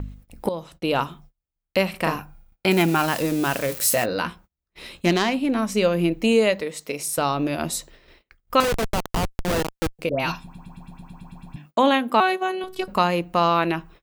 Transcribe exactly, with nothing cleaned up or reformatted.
kohtia ehkä enemmällä ymmärryksellä. Ja näihin asioihin tietysti saa myös kaivata apua ja tukea. Olen kaivannut ja kaipaan